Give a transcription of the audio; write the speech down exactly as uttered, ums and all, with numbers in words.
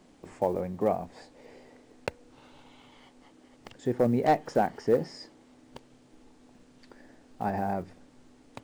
the following graphs. So if on the x-axis I have